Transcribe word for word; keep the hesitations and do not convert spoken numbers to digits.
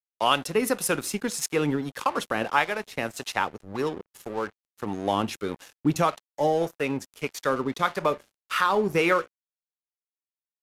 On today's episode of Secrets to Scaling Your E-Commerce Brand, I got a chance to chat with Will Ford from LaunchBoom. We talked all things Kickstarter. We talked about how they are